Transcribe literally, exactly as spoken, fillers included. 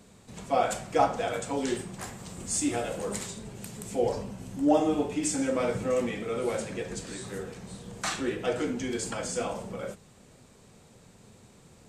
Five, got that. I totally see how that works. Four, one little piece in there might have thrown me, but otherwise I get this pretty clearly. Three, I couldn't do this myself, but I